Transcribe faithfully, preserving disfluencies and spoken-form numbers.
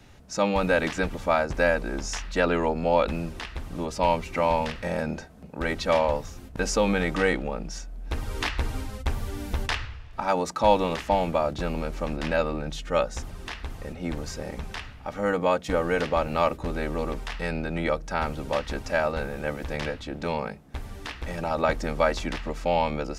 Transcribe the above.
Someone that exemplifies that is Jelly Roll Morton, Louis Armstrong, and Ray Charles. There's so many great ones. I was called on the phone by a gentleman from the Netherlands Trust, and he was saying, I've heard about you, I read about an article they wrote in the New York Times about your talent and everything that you're doing. And I'd like to invite you to perform as a